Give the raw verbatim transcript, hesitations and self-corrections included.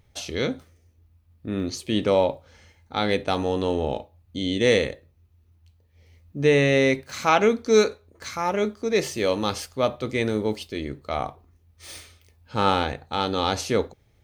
シュ、うん、スピードを上げたものを入れ、で、軽く、軽くですよ。まあ、スクワット系の動きというか、はい。あの、足を